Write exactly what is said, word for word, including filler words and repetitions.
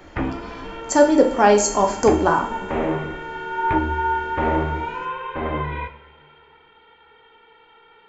Tell me the price of dhokla.